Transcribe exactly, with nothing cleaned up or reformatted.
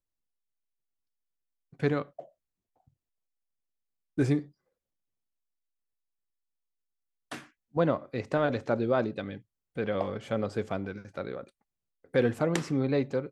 Pero decime. Bueno, estaba el Stardew Valley también, pero yo no soy fan del Stardew Valley. Pero el Farming Simulator